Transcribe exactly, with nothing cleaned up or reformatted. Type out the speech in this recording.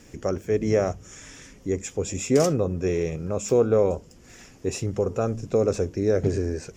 principal feria y exposición, donde no solo es importante todas las actividades que se